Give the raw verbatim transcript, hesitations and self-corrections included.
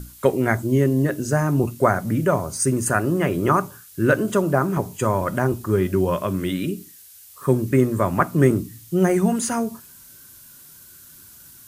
Cậu ngạc nhiên nhận ra một quả bí đỏ xinh xắn nhảy nhót lẫn trong đám học trò đang cười đùa ầm ĩ. Không tin vào mắt mình, ngày hôm sau,